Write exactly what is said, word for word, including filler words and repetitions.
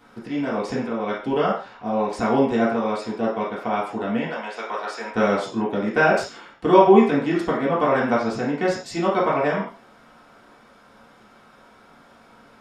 Vitrina del centre de lectura, el segon teatre de la ciutat pel que fa a aforament, a més de quatre-centes localitats, però avui, tranquils, perquè no parlarem d'arts escèniques, sinó que parlarem